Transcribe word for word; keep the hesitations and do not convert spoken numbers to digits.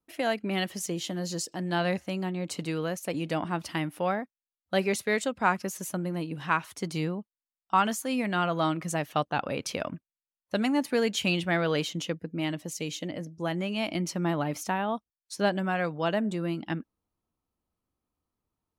I feel like manifestation is just another thing on your to-do list that you don't have time for. Like your spiritual practice is something that you have to do. Honestly, you're not alone because I felt that way too. Something that's really changed my relationship with manifestation is blending it into my lifestyle so that no matter what I'm doing, I'm